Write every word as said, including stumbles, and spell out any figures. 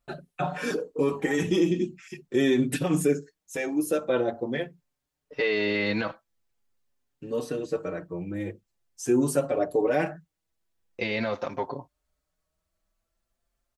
Ok. Entonces, ¿se usa para comer? Eh, no, No se usa para comer. ¿Se usa para cobrar? eh, no, tampoco.